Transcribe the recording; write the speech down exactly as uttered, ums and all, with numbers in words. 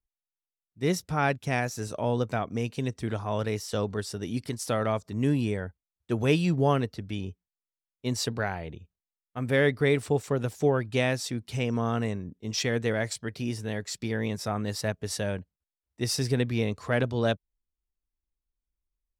This podcast is all about making it through the holidays sober so that you can start off the new year the way you want it to be, in sobriety. I'm very grateful for the four guests who came on and, and shared their expertise and their experience on this episode. This is going to be an incredible episode.